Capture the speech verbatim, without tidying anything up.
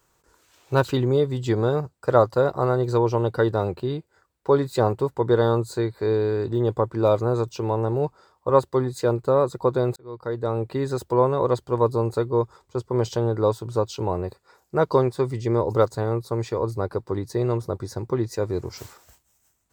Na filmie widzimy kratę, a na nich założone kajdanki, policjantów pobierających linie papilarne zatrzymanemu oraz policjanta zakładającego kajdanki zespolone oraz prowadzącego przez pomieszczenie dla osób zatrzymanych. Na końcu widzimy obracającą się odznakę policyjną z napisem Policja Wieruszów.